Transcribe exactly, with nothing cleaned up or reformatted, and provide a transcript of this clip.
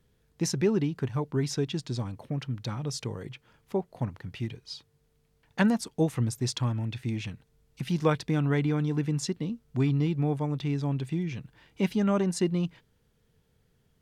This ability could help researchers design quantum data storage for quantum computers. And that's all from us this time on Diffusion. If you'd like to be on radio and you live in Sydney, we need more volunteers on Diffusion. If you're not in Sydney,